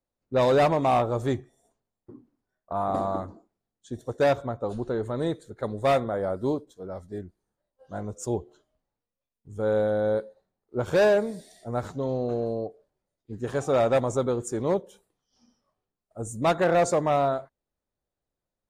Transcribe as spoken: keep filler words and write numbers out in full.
לעולם המערבי, שהתפתח מהתרבות היוונית, וכמובן מהיהדות, ולהבדיל מהנצרות. ולכן אנחנו נתייחס על האדם הזה ברצינות. אז מה קרה שם